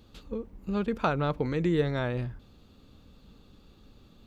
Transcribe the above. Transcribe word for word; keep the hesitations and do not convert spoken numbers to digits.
แล้วที่ผ่านมาผมไม่ดียังไง